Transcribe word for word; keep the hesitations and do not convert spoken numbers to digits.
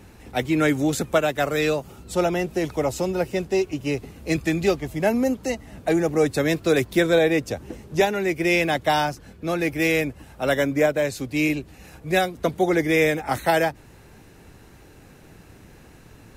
Aquí no hay buses para acarreo, solamente el corazón de la gente y que entendió que finalmente hay un aprovechamiento de la izquierda y la derecha. Ya no le creen a Kast, no le creen a la candidata de Sutil, tampoco le creen a Jara.